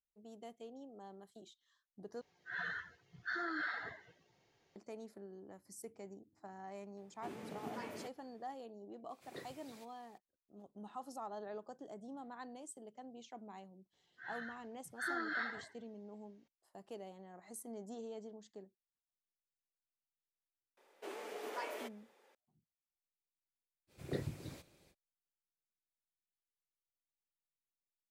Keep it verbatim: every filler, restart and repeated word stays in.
بيه ده تاني ما ما فيش بتفضل تاني في ال- في السكة دي. فيعني مش عارفة بصراحة، انا شايفة ان ده يعني بيبقى اكتر حاجة ان هو م- محافظ على العلاقات القديمة مع الناس اللي كان بيشرب معاهم، او مع الناس مثلا اللي كان بيشتري منهم. فكده يعني انا بحس ان دي هي دي المشكلة. امم.